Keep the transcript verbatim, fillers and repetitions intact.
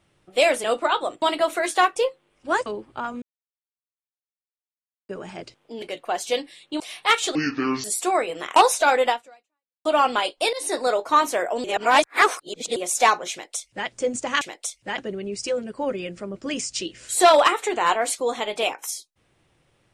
There's no problem. Want to go first, Octi? What? Oh, um... Go ahead. Good question. You Actually, there's a story in that. All started after I put on my innocent little concert only the establishment. That tends to happen. That happened when you steal an accordion from a police chief. So after that, our school had a dance.